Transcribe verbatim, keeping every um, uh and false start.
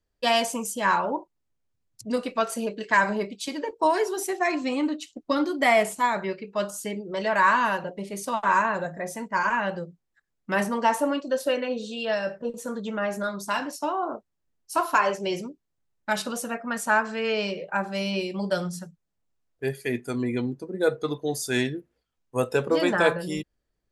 que é essencial, no que pode ser replicável e repetido, e depois você vai vendo, tipo, quando der, sabe? O que pode ser melhorado, aperfeiçoado, acrescentado. Mas não gasta muito da sua energia pensando demais, não, sabe? Só, só faz mesmo. Acho que você vai começar a ver, a ver mudança. Perfeito, amiga. Muito obrigado pelo conselho. Vou até De aproveitar nada, aqui amigo.